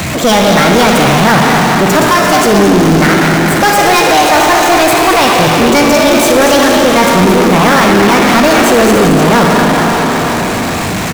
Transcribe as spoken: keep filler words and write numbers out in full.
계약을 많이 하잖아요. 첫 번째 질문입니다. 스포츠 브랜드에서 선수를 선발할 때 금전적인 지원의 형태가 전부인가요? 아니면 다른 지원이 있나요?